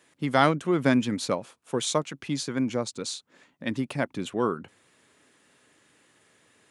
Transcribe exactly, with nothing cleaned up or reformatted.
He vowed to avenge himself for such a piece of injustice, and he kept his word.